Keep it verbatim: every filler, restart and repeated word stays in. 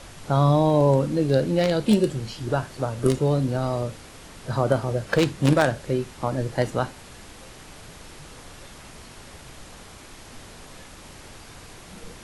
然后那个应该要定一个主题吧，是吧？比如说你要，好的好的，可以，明白了，可以，好，那就开始吧。